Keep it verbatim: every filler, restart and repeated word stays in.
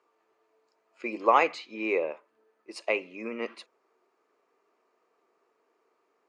The light year is a unit